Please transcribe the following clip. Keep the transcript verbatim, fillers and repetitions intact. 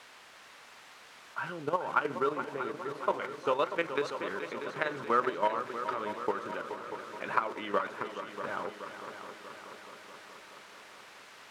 I don't know. I really think it's okay. So let's make this clear. It depends where we are coming towards the network and how Iran takes it. Now,